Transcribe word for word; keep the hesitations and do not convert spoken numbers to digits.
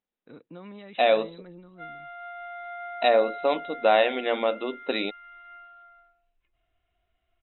Eu, não me é estranho, é, o... mas não lembro. É, o Santo Daime, ele é uma doutrina